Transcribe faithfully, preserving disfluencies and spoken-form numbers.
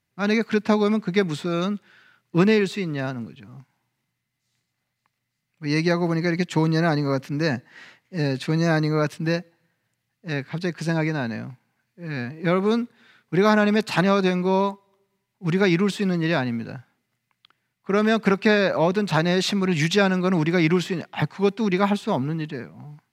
만약에 그렇다고 하면 그게 무슨 은혜일 수 있냐 하는 거죠. 얘기하고 보니까 이렇게 좋은 예는 아닌 것 같은데, 예, 좋은 예는 아닌 것 같은데, 예, 갑자기 그 생각이 나네요. 예, 여러분, 우리가 하나님의 자녀가 된 거 우리가 이룰 수 있는 일이 아닙니다. 그러면 그렇게 얻은 자녀의 신분을 유지하는 것은 우리가 이룰 수 있는, 아, 그것도 우리가 할 수 없는 일이에요.